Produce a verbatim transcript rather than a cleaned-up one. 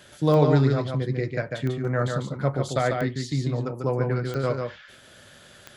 Flow really helps mitigate that too. And there are some a couple of side peaks seasonal that flow into it. So